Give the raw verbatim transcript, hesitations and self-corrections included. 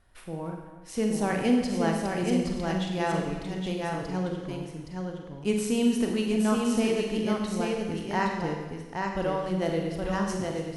For, since our intellect our is intellectuality to things intelligible, intelligible, it seems that we cannot say that the intellect is active, but only that it is passive.